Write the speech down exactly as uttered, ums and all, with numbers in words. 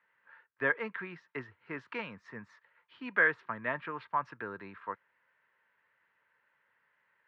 Their increase is his gain since he bears financial responsibility for